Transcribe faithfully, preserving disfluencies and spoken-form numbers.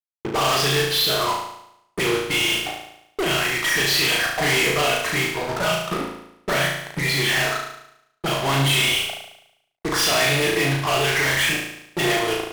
positive, so it would be, uh, you could see like a three, about a three volt output, right? Because you'd have a one G exciting it in the positive direction, and it would